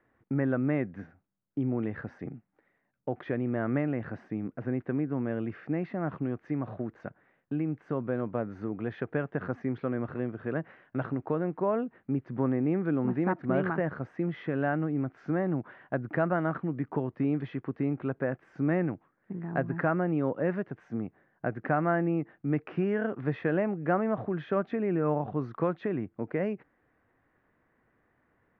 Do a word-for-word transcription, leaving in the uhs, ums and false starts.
מלמד אימון ליחסים, או כשאני מאמן ליחסים, אז אני תמיד אומר, לפני שאנחנו יוצאים החוצה, למצוא בן או בת זוג, לשפר את היחסים שלנו עם אחרים וכו', אנחנו קודם כל מתבוננים ולומדים את מערכת היחסים שלנו עם עצמנו, עד כמה אנחנו ביקורתיים ושיפוטיים כלפי עצמנו, עד כמה אני אוהב את עצמי, עד כמה אני מכיר ושלם גם עם החולשות שלי לאור החוזקות שלי, אוקיי?